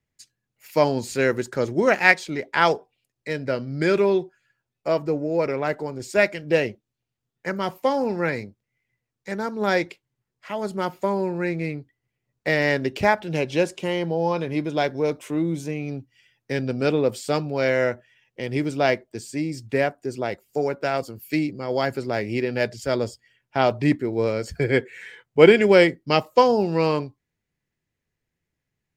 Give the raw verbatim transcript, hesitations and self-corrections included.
phone service because we're actually out in the middle of the water, like on the second day, and my phone rang. And I'm like, how is my phone ringing? And the captain had just came on and he was like, we're cruising in the middle of somewhere. And he was like, the sea's depth is like four thousand feet. My wife is like, he didn't have to tell us how deep it was. But anyway, my phone rung